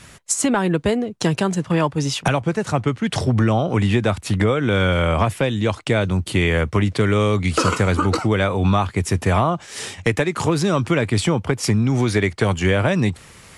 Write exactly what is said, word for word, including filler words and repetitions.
c'est Marine Le Pen qui incarne cette première opposition. Alors peut-être un peu plus troublant, Olivier d'Artigol, euh, Raphaël Liorca, donc qui est politologue, qui s'intéresse beaucoup à la, aux marques, et cetera, est allé creuser un peu la question auprès de ces nouveaux électeurs du R N et